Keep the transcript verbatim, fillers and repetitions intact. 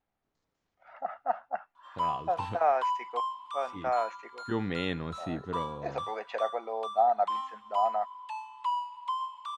Tra l'altro. Fantastico, Sì, fantastico. più o meno sì, Eh, però io sapevo che c'era quello Dana, Vincent Dana.